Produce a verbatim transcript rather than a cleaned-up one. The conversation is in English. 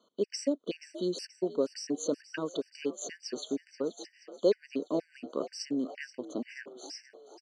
Except a few school books and some out-of-date census reports, they were the only books in the Appleton house.